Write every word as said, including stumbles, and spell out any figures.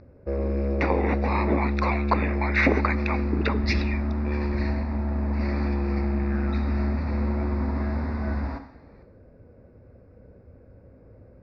土瓜灣港區外附近有無足之人。